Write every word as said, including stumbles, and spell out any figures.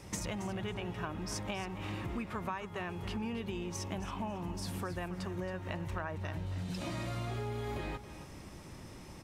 and limited incomes, and we provide them communities and homes for them to live and thrive in.